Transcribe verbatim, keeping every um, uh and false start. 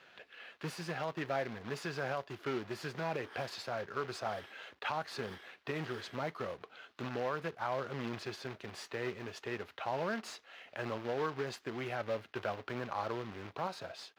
This is a healthy vitamin. This is a healthy food. This is not a pesticide, herbicide, toxin, dangerous microbe. The more that our immune system can stay in a state of tolerance, and the lower risk that we have of developing an autoimmune process.